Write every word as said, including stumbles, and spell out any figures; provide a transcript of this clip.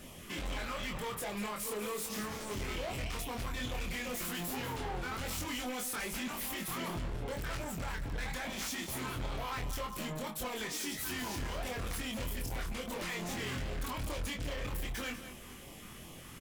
I know you got a knot, so no screw me. Cause my money long, it don't fit you. Now I show you one size, it don't fit you. Don't I move back, like that is shit you. Or I chop you, go toilet, shit you. Everything, no fit back, no go engine. Come to the game, no fit clean.